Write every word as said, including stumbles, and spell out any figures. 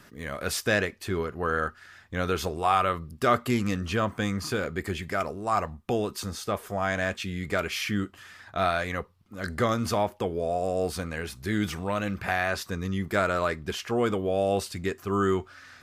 you know, aesthetic to it where, you know, there's a lot of ducking and jumping so, because you got a lot of bullets and stuff flying at you. You got to shoot, uh, you know, guns off the walls, and there's dudes running past, and then you've got to like destroy the walls to get through.